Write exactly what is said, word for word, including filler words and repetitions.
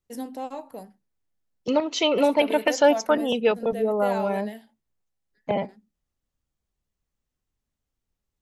Eles não tocam? Não tinha, Acho não que tem talvez até professor toque, mas disponível não para deve ter violão, aula, é. né? É. Uhum.